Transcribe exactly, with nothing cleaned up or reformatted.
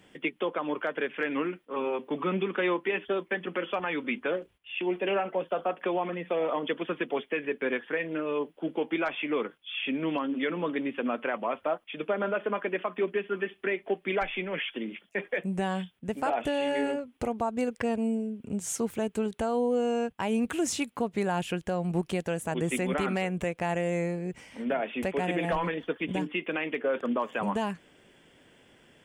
TikTok am urcat refrenul uh, cu gândul că e o piesă pentru persoana iubită și ulterior am constatat că oamenii s-au, au început să se posteze pe refren uh, cu copilașii lor și nu m-am, eu nu mă gândisem la treaba asta și după aia mi-am dat seama că de fapt e o piesă despre copilașii noștri. Da, de fapt da, și... probabil că în sufletul tău uh, ai inclus și copilașul tău în buchetul ăsta de siguranță. Sentimente care... Da, și pe posibil care... ca oamenii să fi simțit da. Înainte că să-mi dau seama. Da.